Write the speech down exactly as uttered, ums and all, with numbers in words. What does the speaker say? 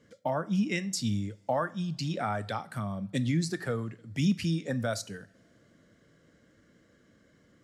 R E N T R E D I dot com and use the code B P Investor.